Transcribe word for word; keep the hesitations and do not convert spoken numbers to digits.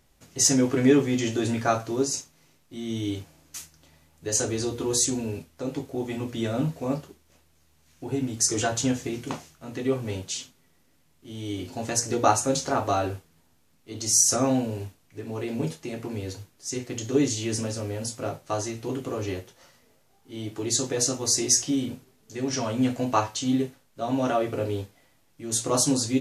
Esse é meu primeiro vídeo de dois mil e quatorze e dessa vez eu trouxe um, tanto o cover no piano quanto o remix que eu já tinha feito anteriormente. E confesso que deu bastante trabalho. Edição, demorei muito tempo mesmo, cerca de dois dias mais ou menos para fazer todo o projeto. E por isso eu peço a vocês que dê um joinha, compartilha, dá uma moral aí pra mim. E os próximos vídeos